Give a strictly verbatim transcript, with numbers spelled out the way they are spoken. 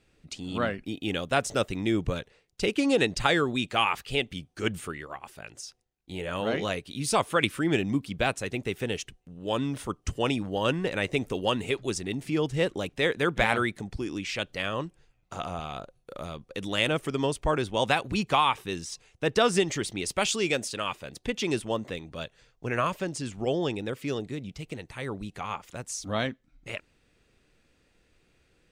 team. Right. You know, that's nothing new, but taking an entire week off can't be good for your offense. You know, right. like you saw Freddie Freeman and Mookie Betts. I think they finished one for twenty-one, and I think the one hit was an infield hit. Like their their battery yeah. completely shut down. Uh, uh, Atlanta for the most part as well. That week off is that does interest me, especially against an offense. Pitching is one thing, but when an offense is rolling and they're feeling good, you take an entire week off. That's right, man.